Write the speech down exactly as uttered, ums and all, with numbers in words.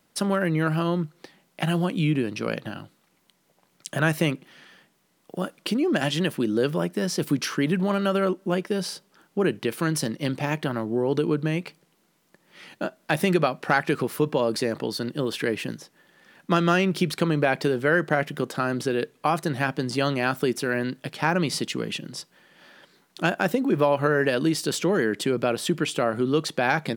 somewhere in your home, and I want you to enjoy it now. And I think, what can you imagine if we lived like this? If we treated one another like this? What a difference and impact on our world it would make. Uh, I think about practical football examples and illustrations. My mind keeps coming back to the very practical times that it often happens young athletes are in academy situations. I, I think we've all heard at least a story or two about a superstar who looks back and